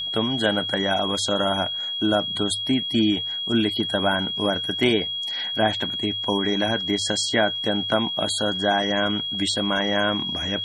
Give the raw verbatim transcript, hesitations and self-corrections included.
तुम जनतया अवसरः लब्धोस्तीति उल्लिखितवान् वर्तते। राष्ट्रपति पौडेलः देशस्य अत्यन्तम् असजायां विषमायां भय